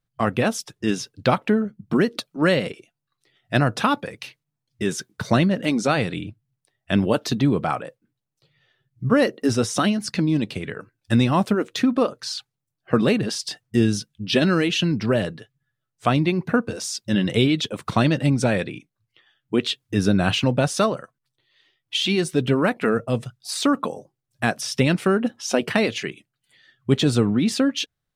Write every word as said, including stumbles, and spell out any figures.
Our guest is Doctor Britt Wray, and our topic is climate anxiety and what to do about it. Britt is a science communicator and the author of two books. Her latest is Generation Dread, Finding Purpose in an Age of Climate Anxiety, which is a national bestseller. She is the director of Circle at Stanford Psychiatry, which is a research